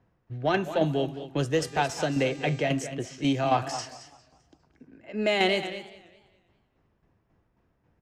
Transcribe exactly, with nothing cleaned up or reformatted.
One fumble was this past Sunday against the Seahawks. Man, it,